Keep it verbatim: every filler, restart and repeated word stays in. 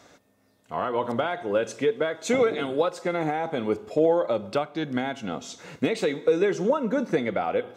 All right, welcome back. Let's get back to it and what's going to happen with poor abducted Magnus. And actually, there's one good thing about it.